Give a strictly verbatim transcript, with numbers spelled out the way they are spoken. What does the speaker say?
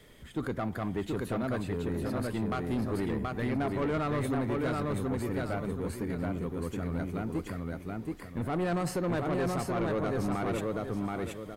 Știu că te-am cam decepționat, s-a schimbat timpurile. De când Napoleon a luat nostru meditează pentru posteritate în mijlocul Oceanului Atlantic, în familia noastră nu mai poate să apară vreodată un mare